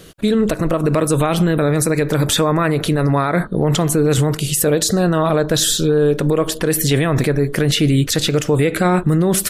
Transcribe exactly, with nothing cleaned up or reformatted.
Film tak naprawdę bardzo ważny, stanowiący takie trochę przełamanie kina noir, łączący też wątki historyczne, no ale też y, to był rok czterdziesty dziewiąty, kiedy kręcili Trzeciego Człowieka. Mnóstwo